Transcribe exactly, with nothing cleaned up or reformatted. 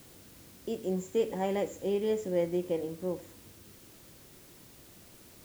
it instead highlights areas where they can improve